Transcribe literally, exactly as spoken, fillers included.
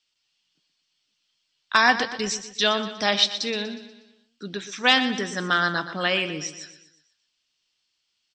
Add this John Tesh tune to the Friend Zamana playlist.